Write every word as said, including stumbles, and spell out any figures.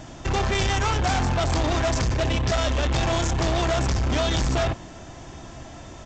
Cogieron las basuras de mi calle ayer oscuras y hoy se